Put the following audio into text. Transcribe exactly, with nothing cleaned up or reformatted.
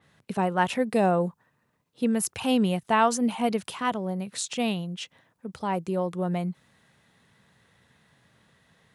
If I let her go, he must pay me a thousand head of cattle in exchange," replied the old woman.